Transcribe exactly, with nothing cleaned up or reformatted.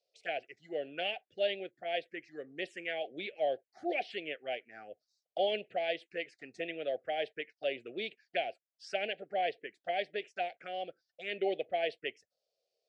Guys, if you are not playing with Prize Picks, you are missing out. We are crushing it right now on Prize Picks, continuing with our Prize Picks plays of the week. Guys, sign up for Prize Picks, prize picks dot com and or the Prize Picks